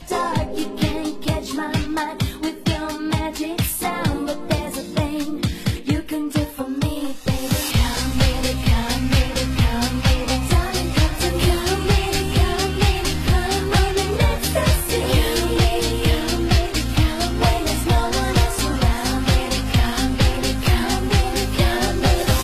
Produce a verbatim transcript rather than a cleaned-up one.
dark, you can't catch my mind with your magic sound, but there's a thing you can do for me, baby. Come, baby, come, baby, come, baby, darling, come to me. Come, baby, come, baby, come, I'm in ecstasy. Come, baby, come, baby, come, when there's no one else around, baby, come, baby, come, baby, come, baby.